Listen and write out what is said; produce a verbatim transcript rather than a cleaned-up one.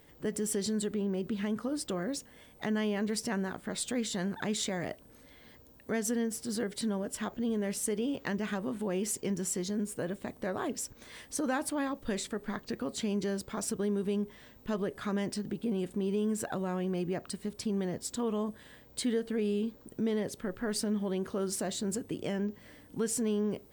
that decisions are being made behind closed doors, and I understand that frustration. I share it. Residents deserve to know what's happening in their city and to have a voice in decisions that affect their lives. So that's why I'll push for practical changes, possibly moving public comment to the beginning of meetings, allowing maybe up to fifteen minutes total, two to three minutes per person, holding closed sessions at the end, listening